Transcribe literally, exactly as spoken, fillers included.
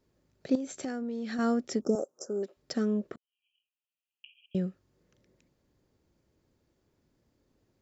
Please tell me how to get to Tung Po Avenue.